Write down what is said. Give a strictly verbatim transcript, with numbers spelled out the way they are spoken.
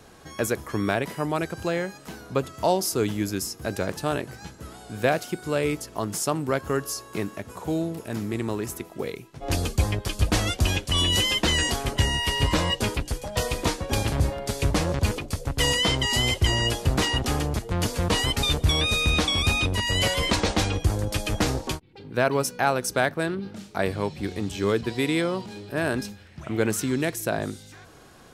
as a chromatic harmonica player, but also uses a diatonic that he played on some records in a cool and minimalistic way. That was Alex Backlund. I hope you enjoyed the video, and I'm gonna see you next time.